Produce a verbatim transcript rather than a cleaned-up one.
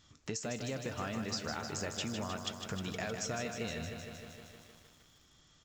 This idea behind this rap is that you want, from the outside in,